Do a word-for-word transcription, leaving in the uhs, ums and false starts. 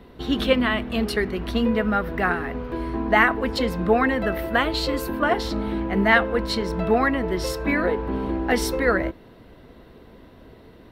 he cannot enter the kingdom of God. That which is born of the flesh is flesh, and that which is born of the Spirit, a spirit.